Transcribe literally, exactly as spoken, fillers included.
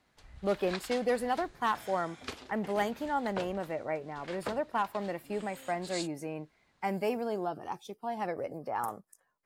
look into. There's another platform, I'm blanking on the name of it right now, but there's another platform that a few of my friends are using and they really love it. Actually, probably have it written down.